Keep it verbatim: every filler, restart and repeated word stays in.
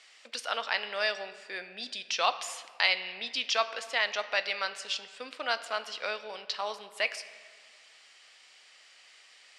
Gibt es auch noch eine Neuerung für MIDI-Jobs. Ein MIDI-Job ist ja ein Job, bei dem man zwischen fünfhundertzwanzig Euro und tausendsechshundert